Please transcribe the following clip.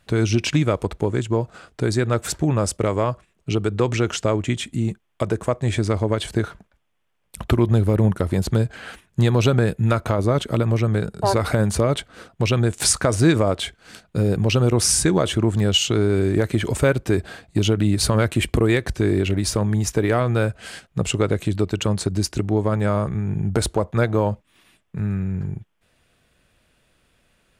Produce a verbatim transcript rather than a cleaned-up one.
To jest życzliwa podpowiedź, bo to jest jednak wspólna sprawa, żeby dobrze kształcić i adekwatnie się zachować w tych trudnych warunkach, więc my nie możemy nakazać, ale możemy tak. zachęcać, możemy wskazywać, możemy rozsyłać również jakieś oferty, jeżeli są jakieś projekty, jeżeli są ministerialne, na przykład jakieś dotyczące dystrybuowania bezpłatnego